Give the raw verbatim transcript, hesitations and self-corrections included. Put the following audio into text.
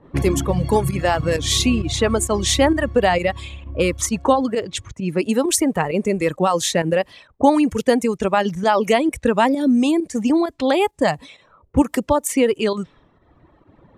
Temos como convidada X, chama-se Alexandra Pereira, é psicóloga desportiva e vamos tentar entender com a Alexandra quão importante é o trabalho de alguém que trabalha a mente de um atleta, porque pode ser ele